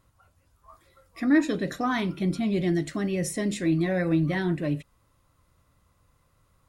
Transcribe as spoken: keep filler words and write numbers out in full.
Commercial decline continued in the twentieth century, narrowing down to a